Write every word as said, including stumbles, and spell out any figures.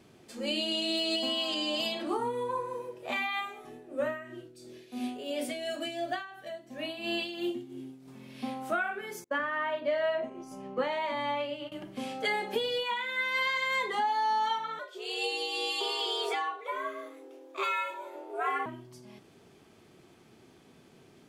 Twin walk and ride, easy without a tree. From a spider's wave, the piano keys are black and white.